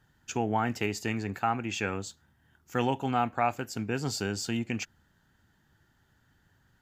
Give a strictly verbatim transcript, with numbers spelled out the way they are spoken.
virtual wine tastings and comedy shows for local nonprofits and businesses so you can